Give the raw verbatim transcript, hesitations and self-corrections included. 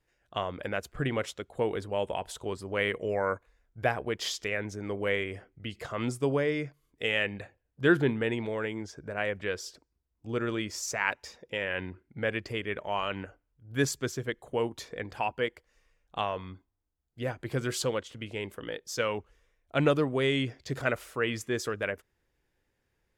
Um, and that's pretty much the quote as well. The obstacle is the way, or that which stands in the way becomes the way. And there's been many mornings that I have just literally sat and meditated on this specific quote and topic. Um, yeah, because there's so much to be gained from it. So another way to kind of phrase this, or that I've